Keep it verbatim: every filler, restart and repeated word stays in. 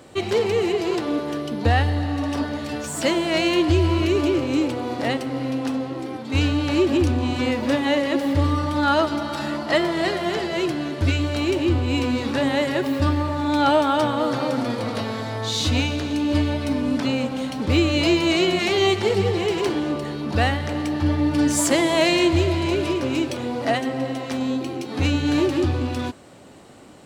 Seni